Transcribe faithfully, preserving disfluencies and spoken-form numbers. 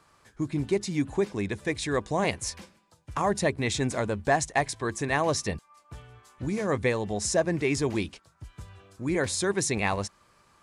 who can get to you quickly to fix your appliance. Our technicians are the best experts in Alliston. We are available seven days a week. We are servicing Alliston